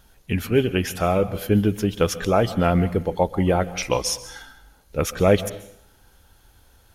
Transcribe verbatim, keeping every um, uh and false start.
In Friedrichsthal befindet sich das gleichnamige barocke Jagdschloss, das gleichzeitig